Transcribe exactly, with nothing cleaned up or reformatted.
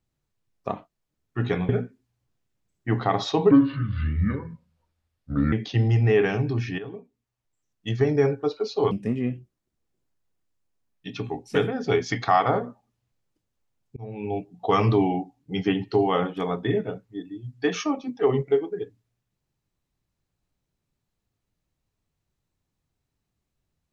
Tá. Porque não ia. E o cara sobrevivia meio que minerando gelo e vendendo pras pessoas. Entendi. E tipo, Cê- beleza, esse cara, não- não- quando inventou a geladeira, ele deixou de ter o emprego dele.